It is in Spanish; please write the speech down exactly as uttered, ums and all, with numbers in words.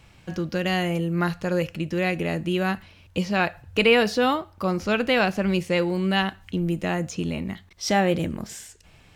tutora del máster de escritura creativa. Ella, creo yo, con suerte va a ser mi segunda invitada chilena. Ya veremos.